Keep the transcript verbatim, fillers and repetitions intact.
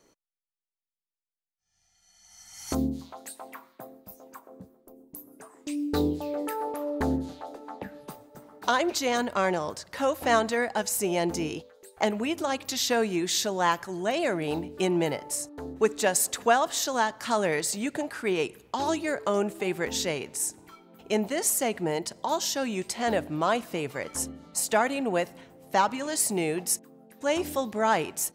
I'm Jan Arnold, co-founder of C N D, and we'd like to show you shellac layering in minutes. With just twelve shellac colors, you can create all your own favorite shades. In this segment, I'll show you ten of my favorites, starting with Fabulous Nudes, Playful Brights,